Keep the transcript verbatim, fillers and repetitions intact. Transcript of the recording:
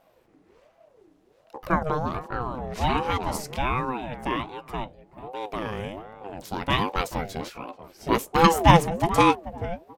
Herbalife. I have a scary that you could be dying. So I message this. That's that's that's what the tech.